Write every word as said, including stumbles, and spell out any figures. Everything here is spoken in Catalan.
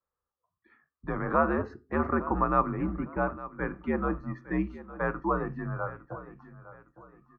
De vegades és recomanable indicar per què no existeix pèrdua de generalitat.